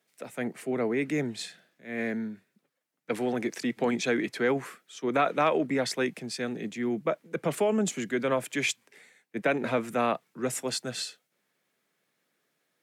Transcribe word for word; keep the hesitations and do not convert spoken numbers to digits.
I think, four away games. Um, they've only got three points out of twelve, so that that will be a slight concern to Gio. But the performance was good enough. Just they didn't have that ruthlessness.